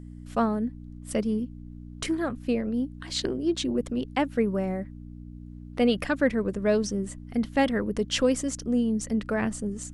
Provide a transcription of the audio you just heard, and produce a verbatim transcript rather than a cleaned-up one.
"Fawn," said he, "do not fear me. I shall lead you with me everywhere." Then he covered her with roses, and fed her with the choicest leaves and grasses.